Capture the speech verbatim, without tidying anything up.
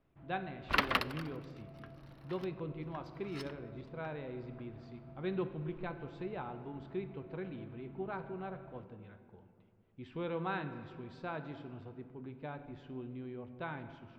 Da Nashville a New York City, dove continuò a scrivere, a registrare e a esibirsi, avendo pubblicato sei album, scritto tre libri e curato una raccolta di racconti. I suoi romanzi, i suoi saggi sono stati pubblicati sul New York Times,